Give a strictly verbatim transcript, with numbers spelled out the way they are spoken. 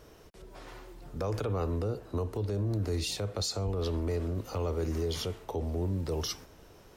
D'altra banda, no podem deixar passar l'esment a la bellesa comuna dels